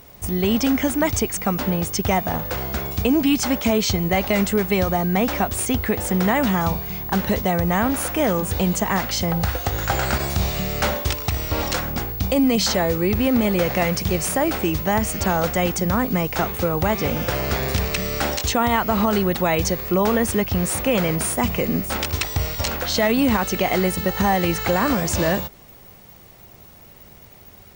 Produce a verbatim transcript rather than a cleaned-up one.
leading cosmetics companies together. In Beautification, they're going to reveal their makeup secrets and know-how and put their renowned skills into action. In this show, Ruby and Millie are going to give Sophie versatile day-to-night makeup for a wedding, try out the Hollywood way to flawless-looking skin in seconds, show you how to get Elizabeth Hurley's glamorous look,